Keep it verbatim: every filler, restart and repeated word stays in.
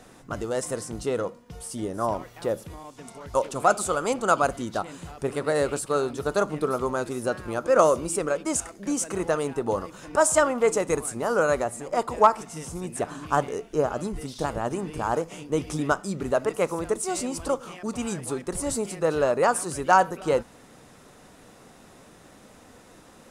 Ma devo essere sincero, sì e no. Cioè, oh, ci ho fatto solamente una partita, perché questo giocatore appunto non l'avevo mai utilizzato prima, però mi sembra disc discretamente buono. Passiamo invece ai terzini. Allora ragazzi, ecco qua che ci si inizia ad, eh, ad infiltrare, ad entrare nel clima ibrida, perché come terzino sinistro utilizzo il terzino sinistro del Real Sociedad, che è